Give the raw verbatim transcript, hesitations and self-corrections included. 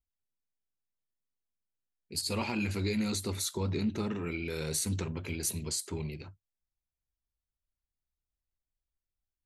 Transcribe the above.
الصراحة اللي فاجئني يا اسطى في سكواد انتر السنتر باك اللي اسمه باستوني ده.